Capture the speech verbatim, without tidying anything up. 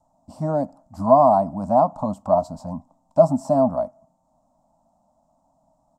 hear it dry without post-processing, doesn't sound right.